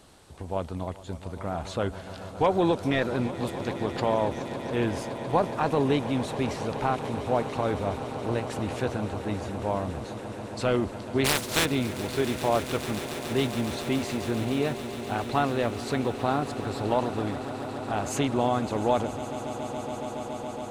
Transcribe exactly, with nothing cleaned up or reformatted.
provide the nitrogen for the grass. So what we're looking at in this particular trial is what other legume species apart from white clover will actually fit into these environments. So we have thirty or thirty-five different legume species in here, uh, planted out of single plants because a lot of the uh, seed lines are right at